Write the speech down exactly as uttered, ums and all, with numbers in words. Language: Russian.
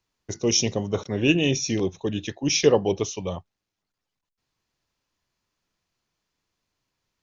источником вдохновения и силы в ходе текущей работы Суда.